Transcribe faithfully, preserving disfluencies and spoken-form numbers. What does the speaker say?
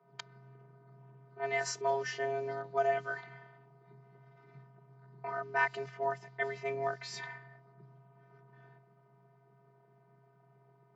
an S motion or whatever, or back and forth, everything works.